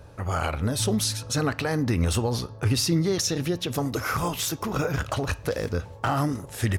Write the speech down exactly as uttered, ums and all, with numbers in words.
waren. Hè. Soms zijn dat kleine dingen, zoals een gesigneerd servietje van de grootste coureur aller tijden aan Philippe